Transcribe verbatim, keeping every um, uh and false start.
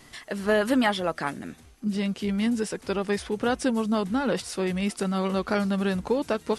w wymiarze lokalnym. Dzięki międzysektorowej współpracy można odnaleźć swoje miejsce na lokalnym rynku. Tak powstał